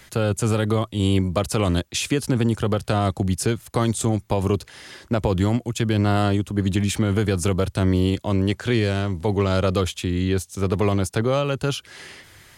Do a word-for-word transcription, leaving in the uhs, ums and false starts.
Cezarego i Barcelony. Świetny wynik Roberta Kubicy. W końcu powrót na podium. U ciebie na YouTubie widzieliśmy wywiad z Robertem i on nie kryje w ogóle radości i jest zadowolony z tego, ale też